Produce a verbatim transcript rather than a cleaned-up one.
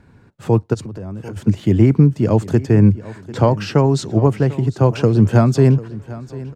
folgt das moderne öffentliche Leben, die Auftritte in Talkshows, oberflächliche Talkshows im Fernsehen